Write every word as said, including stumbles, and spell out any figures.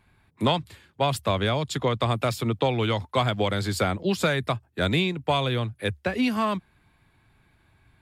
No, vastaavia otsikoitahan tässä on nyt ollut jo kahden vuoden sisään useita ja niin paljon, että ihan